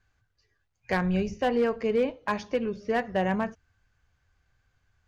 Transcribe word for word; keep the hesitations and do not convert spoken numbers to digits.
Kamioizaleok ere aste luzeak daramatzagu.